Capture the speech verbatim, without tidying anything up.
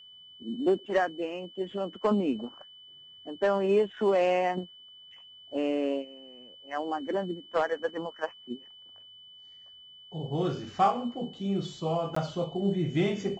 do Tiradentes junto comigo. Então, isso é, é, é uma grande vitória da democracia. Ô, Rose, fala um pouquinho só da sua convivência